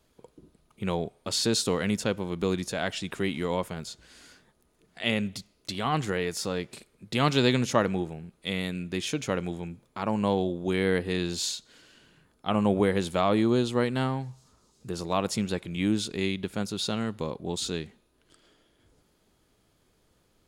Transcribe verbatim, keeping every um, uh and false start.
you know, assist or any type of ability to actually create your offense. And DeAndre, it's like, DeAndre, they're going to try to move him, and they should try to move him. I don't know where his, I don't know where his value is right now. There's a lot of teams that can use a defensive center, but we'll see.